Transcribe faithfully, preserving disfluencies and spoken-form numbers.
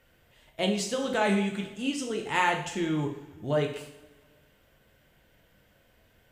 And he's still a guy who you could easily add to, like,